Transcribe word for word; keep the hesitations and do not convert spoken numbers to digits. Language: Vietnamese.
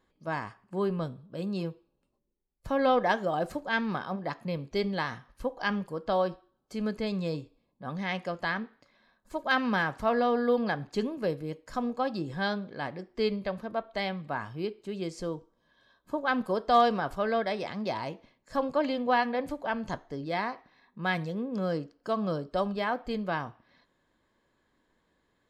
và vui mừng bấy nhiêu. Phaolô đã gọi phúc âm mà ông đặt niềm tin là phúc âm của tôi. Ti-mô-thê nhì, đoạn hai câu tám. Phúc âm mà Phaolô luôn làm chứng về việc không có gì hơn là đức tin trong phép báp têm và huyết Chúa Giêsu. Phúc âm của tôi mà Phaolô đã giảng dạy không có liên quan đến phúc âm thập tự giá mà những người con người tôn giáo tin vào.